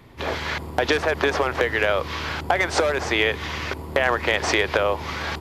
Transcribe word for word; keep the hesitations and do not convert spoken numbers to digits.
I just had this one figured out. I can sort of see it. The camera can't see it though.